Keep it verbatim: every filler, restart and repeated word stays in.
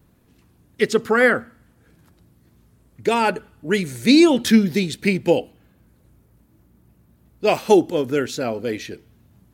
It's a prayer. God, reveal to these people the hope of their salvation.